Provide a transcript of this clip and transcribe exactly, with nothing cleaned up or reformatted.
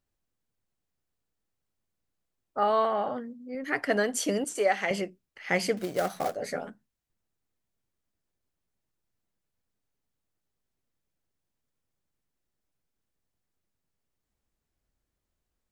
哦，因为它可能情节还是还是比较好的，是吧？